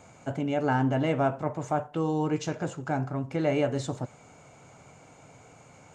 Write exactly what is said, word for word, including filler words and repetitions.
in Irlanda, lei aveva proprio fatto ricerca sul cancro anche lei, adesso fa